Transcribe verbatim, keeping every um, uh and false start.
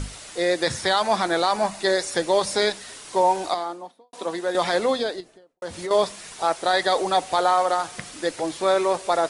eh, deseamos, anhelamos que se goce con uh, nosotros. Vive Dios, aleluya, y que pues Dios uh, traiga una palabra de consuelo para